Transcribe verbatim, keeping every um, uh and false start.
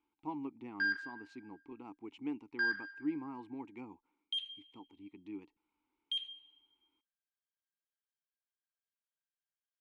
Tom looked down and saw the signal put up, which meant that there were but three miles more to go. He felt that he could do it.